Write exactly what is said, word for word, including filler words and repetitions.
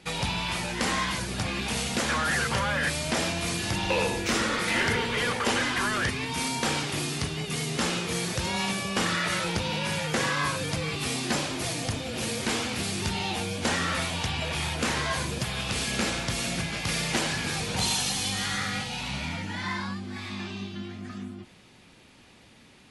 Target acquired. Enemy vehicle destroyed.